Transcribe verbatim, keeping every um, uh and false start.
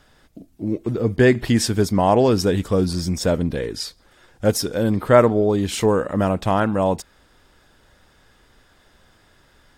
a big piece of his model is that he closes in seven days. That's an incredibly short amount of time relative.